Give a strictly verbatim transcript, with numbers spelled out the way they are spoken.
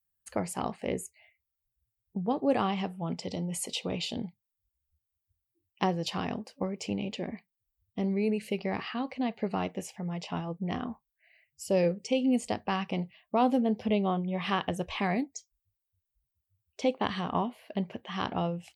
ourselves is, what would I have wanted in this situation as a child or a teenager? And really figure out, how can I provide this for my child now? So taking a step back, and rather than putting on your hat as a parent, take that hat off and put the hat of